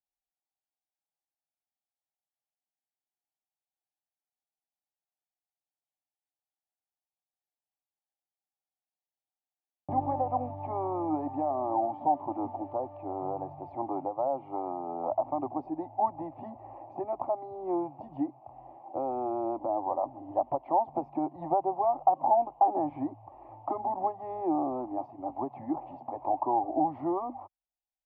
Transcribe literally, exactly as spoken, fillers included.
Donc voilà donc euh, eh bien, au centre de contact euh, à la station de lavage euh, afin de procéder au défi. C'est notre ami euh, Didier. Euh, ben voilà, il n'a pas de chance parce qu'il va devoir apprendre à nager. Comme vous le voyez, euh, eh bien c'est ma voiture qui se prête encore au jeu.